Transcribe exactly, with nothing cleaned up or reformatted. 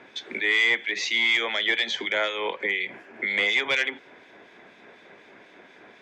de presidio mayor en su grado eh, medio para el